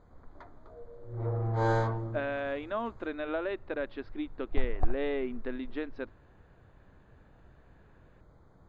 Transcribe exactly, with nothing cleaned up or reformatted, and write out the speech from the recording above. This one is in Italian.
Eh, inoltre nella lettera c'è scritto che le intelligenze